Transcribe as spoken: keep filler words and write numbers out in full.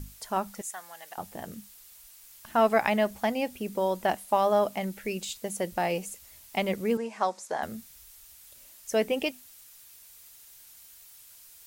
talk to someone about them. However, I know plenty of people that follow and preach this advice, and it really helps them. So I think it